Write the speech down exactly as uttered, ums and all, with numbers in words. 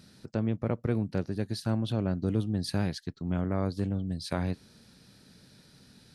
También para preguntarte, ya que estábamos hablando de los mensajes, que tú me hablabas de los mensajes.